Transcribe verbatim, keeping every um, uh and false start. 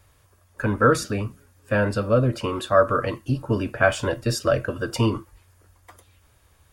Conversely, fans of other teams harbor an equally passionate dislike of the team.